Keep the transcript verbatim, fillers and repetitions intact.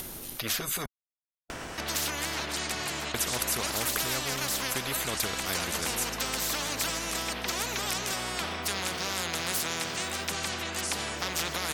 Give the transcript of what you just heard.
Die Schiffe als auch zur Aufklärung für die Flotte eingesetzt.